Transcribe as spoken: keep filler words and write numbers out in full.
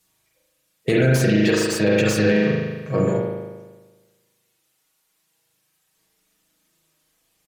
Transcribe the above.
Et même, c'est les pires, c'est la pire série, quoi. Vraiment.